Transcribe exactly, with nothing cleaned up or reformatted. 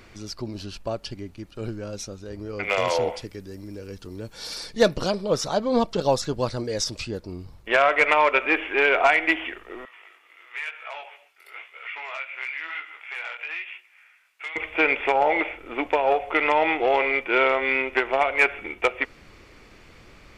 dieses komische Sparticket gibt, oder wie heißt das irgendwie, oder genau. Ticket irgendwie in der Richtung, ne? Ja, ein brandneues Album habt ihr rausgebracht am ersten vierten Ja, genau, das ist äh, eigentlich äh, wird auch äh, schon als Vinyl fertig. fünfzehn Songs, super aufgenommen und ähm, wir warten jetzt, dass die